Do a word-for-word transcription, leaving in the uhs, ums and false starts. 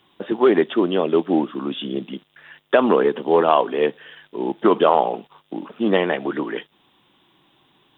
စစ်ခွေးလည်းချို့ညော့လုပ်ဖို့ဆိုလို့ရှိရင်ဒီတက်မလို့ရဲ့သဘောထားကိုလည်းဟိုပြောပြအောင်ဟိုညှိနှိုင်းနိုင်မှုလို့လေ